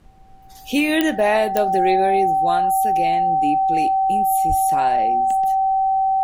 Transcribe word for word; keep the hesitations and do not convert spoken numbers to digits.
Here the bed of the river is once again deeply incised.